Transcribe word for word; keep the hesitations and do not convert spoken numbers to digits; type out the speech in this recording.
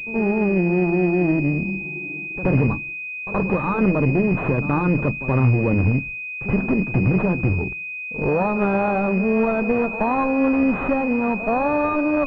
तर्जुमा, और कुरान मरबूत शैतान का पढ़ा हुआ नहीं, फिर तुम किधर जाते हो?